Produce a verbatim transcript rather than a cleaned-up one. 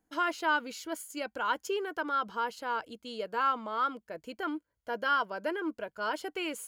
भाषा विश्वस्य प्राचीनतमा भाषा इति यदा मां कथितं तदा वदनं प्रकाशते स्म।